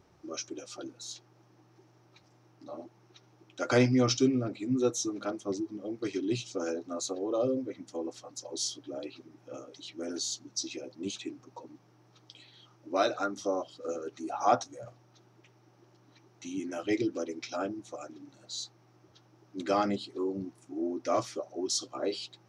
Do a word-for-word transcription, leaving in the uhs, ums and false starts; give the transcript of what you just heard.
zum Beispiel der Fall ist. Na? Da kann ich mich auch stundenlang hinsetzen und kann versuchen, irgendwelche Lichtverhältnisse oder irgendwelchen Firlefanz auszugleichen. Ich werde es mit Sicherheit nicht hinbekommen, weil einfach die Hardware, die in der Regel bei den Kleinen vorhanden ist, gar nicht irgendwo dafür ausreicht,